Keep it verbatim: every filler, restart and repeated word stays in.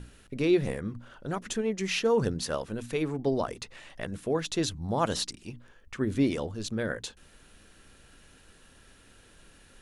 It gave him an opportunity to show himself in a favorable light and forced his modesty to reveal his merit.